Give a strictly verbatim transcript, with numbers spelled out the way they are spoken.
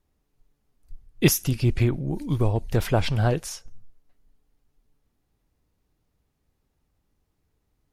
Ist die G P U überhaupt der Flaschenhals?